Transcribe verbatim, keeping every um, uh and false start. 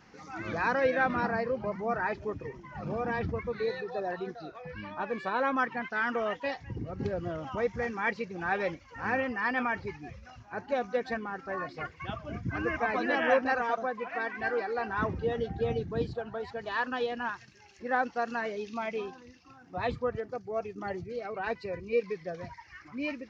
ಯಾರೋ ಇರೋ ಮಾರಾಯರು bore ಹಾಯಿಸ್ಕೊಟ್ರು bore ಹಾಯಿಸ್ಕೊಟ್ಟು ಬೇರೆ ಬಿದ್ದವೆ ಎರಡು ಇಂಚು ಅದನ್ನು ಸಾಲ ಮಾಡ್ಕೊಂಡು ತಗೊಂಡು ಹೋಗೋಕ್ಕೆ ಪೈಪ್ ಲೈನ್ ಮಾಡಿಸಿದ್ವಿ ನಾವೇನೆ ನಾವೇ ನಾನೇ ಮಾಡಿಸಿದ್ವಿ ಅದಕ್ಕೆ ಅಬ್ಜೆಕ್ಷನ್ ಮಾಡ್ತಾ ಇದ್ದಾರೆ ಸರ್. ಅದಕ್ಕೆ ಇನ್ನೂ ಮೂರನೇರು ಆಪೋಸಿಟ್ ಪಾರ್ಟ್ನರು ಎಲ್ಲ ನಾವು ಕೇಳಿ ಕೇಳಿ ಬೈಸ್ಕೊಂಡು ಬೈಸ್ಕೊಂಡು ಯಾರನ್ನ ಏನೋ ಇರೋಂಥವ್ರನ್ನ ಇದು ಮಾಡಿ ಹಾಯಿಸ್ಕೊಡ್ರಿ ಅಂತ ಬೋರ್ ಇದು ಮಾಡಿದ್ವಿ. ಅವ್ರು ಹಾಕ್ಸವ್ರು ನೀರು ಬಿದ್ದವೆ ನೀರು ಬಿದ್ದ